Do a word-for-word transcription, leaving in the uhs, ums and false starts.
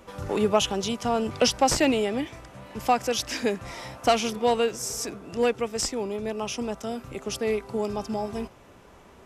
Ju bashkangjita është pasioni jemi. Në fakt është, tash është bërë dhe lloj profesioni, mirë na shumë me të, i kushtoj kohën më të madhe.